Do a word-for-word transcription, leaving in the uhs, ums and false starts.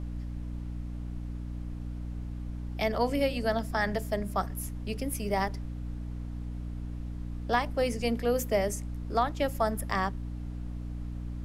And over here you're gonna find different fonts. You can see that. Likewise, you can close this, launch your fonts app,